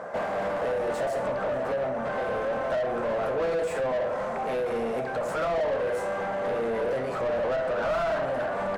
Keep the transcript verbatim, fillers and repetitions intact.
Eh, ya se comprometieron eh, Octavio Arguello, eh, Héctor Flores, eh, el hijo de Roberto Lavagna,